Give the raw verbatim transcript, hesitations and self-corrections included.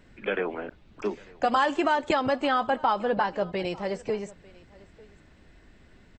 डरे हुए हैं। तो कमाल की बात कि अमित यहाँ पर पावर बैकअप भी नहीं था, जिसकी वजह से